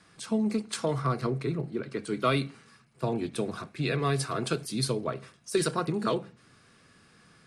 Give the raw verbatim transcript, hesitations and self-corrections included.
衝擊創下有紀錄以嚟嘅最低。當月綜合 P M I 產出指數為四十八點九，